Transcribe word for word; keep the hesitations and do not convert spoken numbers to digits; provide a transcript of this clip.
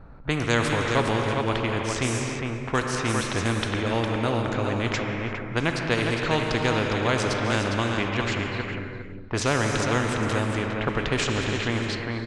Being therefore troubled at what he had seen, for it seemed to him to be all of a melancholy nature, the next day he called together the wisest men among the Egyptians, desiring to learn from them the interpretation of his dreams.